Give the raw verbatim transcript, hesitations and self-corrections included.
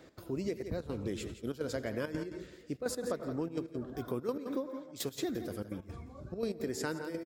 jurídica que tengan son de ellos, que no se la saca a nadie, y pasa el patrimonio económico y social de esta familia. Muy interesante.